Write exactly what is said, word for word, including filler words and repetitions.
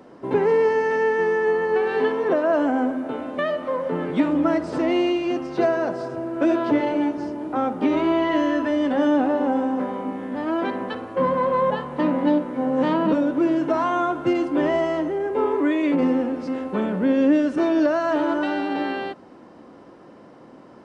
You might say it's just a case of giving up, but without these memories, where is the love?